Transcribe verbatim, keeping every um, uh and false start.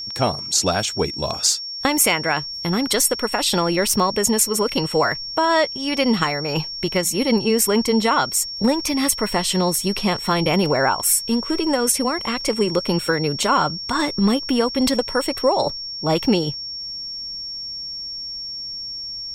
com slash weight loss. I'm Sandra, and I'm just the professional your small business was looking for. But you didn't hire me because you didn't use LinkedIn Jobs. LinkedIn has professionals you can't find anywhere else, including those who aren't actively looking for a new job, but might be open to the perfect role, like me.